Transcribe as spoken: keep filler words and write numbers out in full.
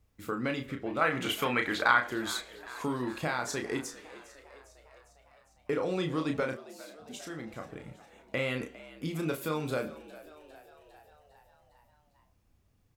For many people, not even just filmmakers, actors, crew, cast, like it's it only really benefits the streaming company. And even the films that